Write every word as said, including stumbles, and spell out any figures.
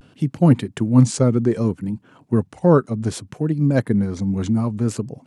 He pointed to one side of the opening where part of the supporting mechanism was now visible.